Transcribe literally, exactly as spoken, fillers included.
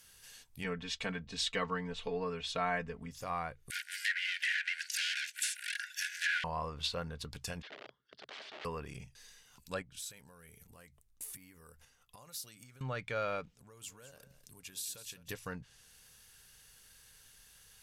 you know, just kind of discovering this whole other side that we thought maybe you hadn't even thought of before. All of a sudden, it's a potential, it's a possibility. Like Saint Marie, like Fever. Honestly, even like uh, Rose Red, which is such a different